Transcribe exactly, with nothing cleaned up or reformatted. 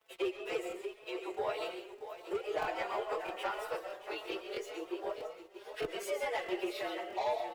take place due to boiling. Very large amount of heat transfer will take place due to boiling. So this is an application of